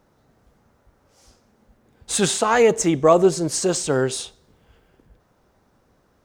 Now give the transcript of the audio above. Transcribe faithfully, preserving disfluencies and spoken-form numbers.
Society, brothers and sisters,